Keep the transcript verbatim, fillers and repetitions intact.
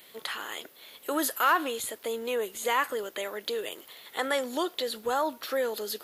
time. It was obvious that they knew exactly what they were doing, and they looked as well drilled as a